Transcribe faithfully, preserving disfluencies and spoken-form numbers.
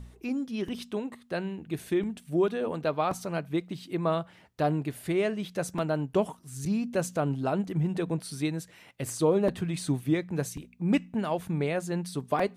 in die Richtung dann gefilmt wurde und da war es dann halt wirklich immer dann gefährlich, dass man dann doch sieht, dass dann Land im Hintergrund zu sehen ist. Es soll natürlich so wirken, dass sie mitten auf dem Meer sind, so weit